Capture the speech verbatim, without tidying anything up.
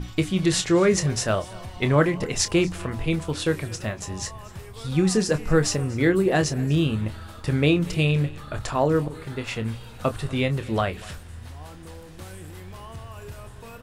If he destroys himself in order to escape from painful circumstances, he uses a person merely as a mean to maintain a tolerable condition up to the end of life.